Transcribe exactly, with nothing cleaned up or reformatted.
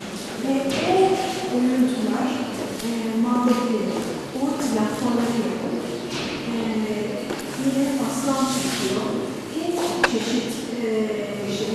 E uyutular e, mabetleri, orta platformları yapıyor. E, yine aslan çıkıyor. Pek çeşit e, şey